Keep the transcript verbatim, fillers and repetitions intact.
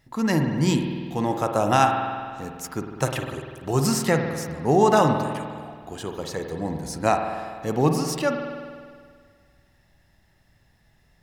くねんにこの方が作った曲、ボズスキャッグスのローダウンという曲をご紹介したいと思うんですが、ボズスキャッグ